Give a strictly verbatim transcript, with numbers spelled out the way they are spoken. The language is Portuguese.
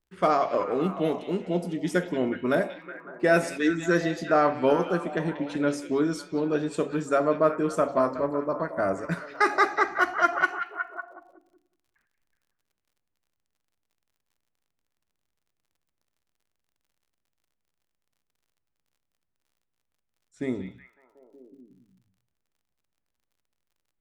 fa- um ponto, um ponto de vista cômico, né? Que às vezes a gente dá a volta e fica repetindo as coisas quando a gente só precisava bater o sapato para voltar para casa. Sim.